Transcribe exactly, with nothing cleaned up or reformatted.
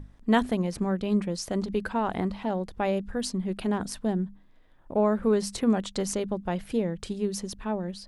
Nothing is more dangerous than to be caught and held by a person who cannot swim, or who is too much disabled by fear to use his powers.